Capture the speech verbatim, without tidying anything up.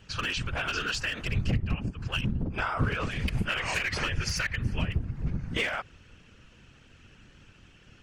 explanation, but that doesn't understand getting kicked off the plane. Not really. That, that explains the second flight. Yeah.